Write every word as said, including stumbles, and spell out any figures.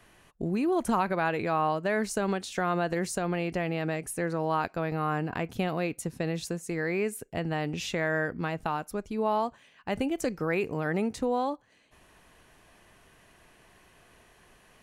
We will talk about it, y'all. There's so much drama. There's so many dynamics. There's a lot going on. I can't wait to finish the series and then share my thoughts with you all. I think it's a great learning tool.